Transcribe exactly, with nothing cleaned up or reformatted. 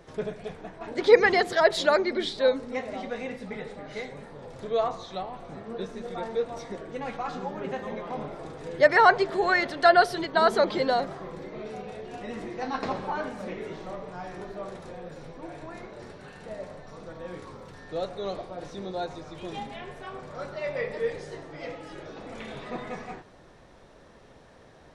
Die können wir jetzt rausschlagen, die bestimmt. Jetzt nicht überredet zu Billard spielen, okay? Du, du hast schlafen. Du bist jetzt wieder fit. Genau, ich war schon oben und ich bin gekommen. Ja, wir haben die geholt und dann hast du nicht nachsagen können. Der macht doch alles richtig. Du hast nur noch siebenunddreißig Sekunden. Und der wird höchstens fit.